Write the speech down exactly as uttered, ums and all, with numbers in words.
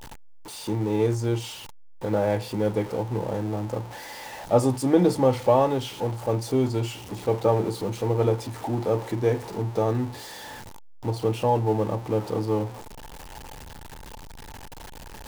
Chinesisch, naja, China deckt auch nur ein Land ab. Also zumindest mal Spanisch und Französisch. Ich glaube, damit ist man schon relativ gut abgedeckt und dann muss man schauen, wo man abbleibt. Also